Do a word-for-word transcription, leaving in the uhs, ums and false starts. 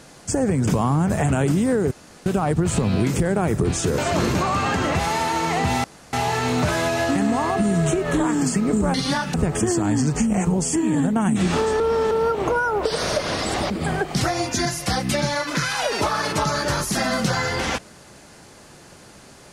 savings bond, and a year of diapers from We Care Diapers, sir. And Mom, keep practicing your breath exercises, and we'll see you in the nineties. Rangers F M, Y one oh seven.